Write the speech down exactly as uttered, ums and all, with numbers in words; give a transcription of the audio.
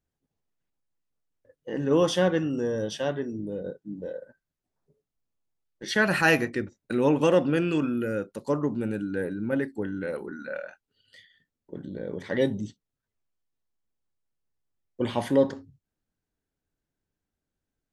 اللي هو شعر ال شعر ال شعر حاجة كده، اللي هو الغرض منه التقرب من ال- الملك وال... وال... وال... والحاجات دي، والحفلطة.